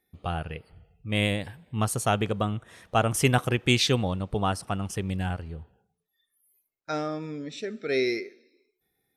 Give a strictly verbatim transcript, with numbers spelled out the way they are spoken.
pare. May masasabi ka bang parang sinakripisyo mo nung pumasok ka ng seminaryo? Um, syempre,